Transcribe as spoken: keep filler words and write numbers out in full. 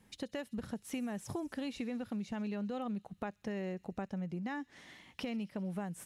השתתף בחצי מהסכום, קרי שבעים וחמישה מיליון דולר מקופת קופת המדינה. קני כמובן